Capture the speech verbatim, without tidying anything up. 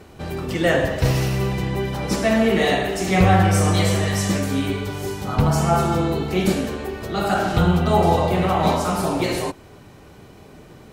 Kegilaan. Sekarang ini jika misalnya saya seperti masalah itu, lekat mentok, kenal Samsung gitu.